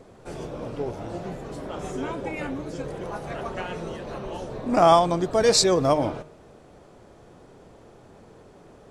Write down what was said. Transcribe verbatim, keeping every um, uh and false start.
Não tem anúncio até quando... Não, não me pareceu, não.